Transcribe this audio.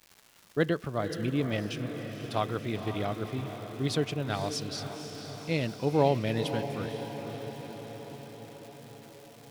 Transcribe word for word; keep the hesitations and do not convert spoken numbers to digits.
Red Dirt provides media management, photography and videography, research and analysis, and overall management for